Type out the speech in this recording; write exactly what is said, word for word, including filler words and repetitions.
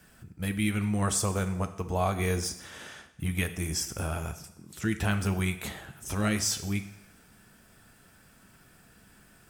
maybe even more so than what the blog is. You get these uh, three times a week, thrice a week